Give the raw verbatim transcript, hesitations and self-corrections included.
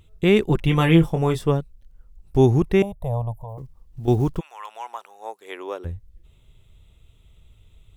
এই অতিমাৰীৰ সময়ছোৱাত বহুতেই তেওঁলোকৰ বহুতো মৰমৰ মানুহক হেৰুৱালে।